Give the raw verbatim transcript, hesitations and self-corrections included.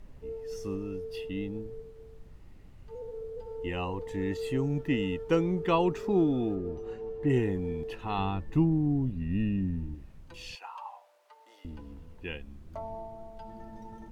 思亲，遥知兄弟登高处，遍插茱萸少一人。